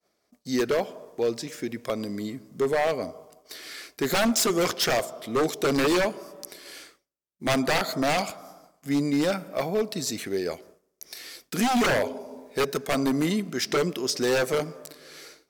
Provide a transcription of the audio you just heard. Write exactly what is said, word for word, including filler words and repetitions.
Jeder wollte sich für die Pandemie bewahren. Die ganze Wirtschaft lag da näher. Man dachte nach, wie nie erholt die sich wieder. Drei Jahre hätte die Pandemie bestimmt aus Leben